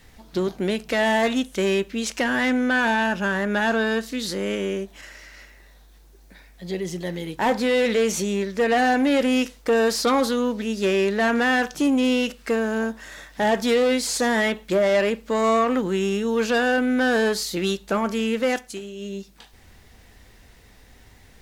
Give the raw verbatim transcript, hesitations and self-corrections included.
Toutes mes qualités, puisqu'un marin m'a refusé. Adieu les îles d'Amérique. Adieu les îles de l'Amérique, sans oublier la Martinique. Adieu Saint-Pierre et Port-Louis, où je me suis tant diverti.